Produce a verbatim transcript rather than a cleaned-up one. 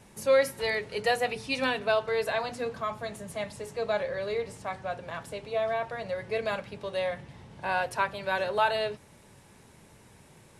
Source, there it does have a huge amount of developers. I went to a conference in San Francisco about it earlier, just talked about the Maps A P I wrapper, and there were a good amount of people there uh, talking about it. A lot of